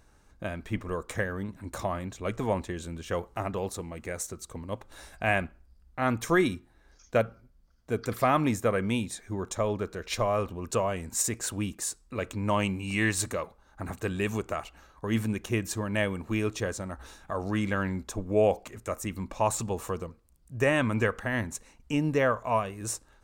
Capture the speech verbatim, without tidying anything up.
Um, people who are caring and kind, like the volunteers in the show, and also my guest that's coming up. Um, and three, that that the families that I meet who are told that their child will die in six weeks, like nine years ago, and have to live with that. Or even the kids who are now in wheelchairs and are, are relearning to walk, if that's even possible for them. Them and their parents, in their eyes,